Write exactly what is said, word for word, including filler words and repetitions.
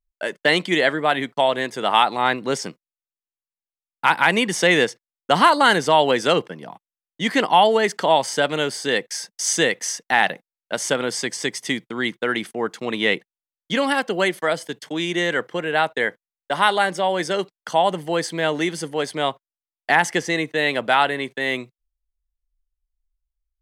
uh, thank you to everybody who called into the hotline. Listen, I, I need to say this. The hotline is always open, y'all. You can always call seven oh six, six, addict. That's seven oh six, six two three, three four two eight. You don't have to wait for us to tweet it or put it out there. The hotline's always open. Call the voicemail, leave us a voicemail, ask us anything about anything.